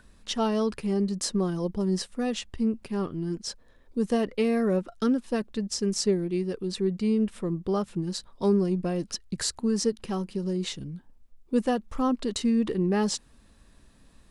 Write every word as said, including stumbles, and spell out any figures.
child candid smile upon his fresh pink countenance, with that air of unaffected sincerity that was redeemed from bluffness only by its exquisite calculation, with that promptitude and mastery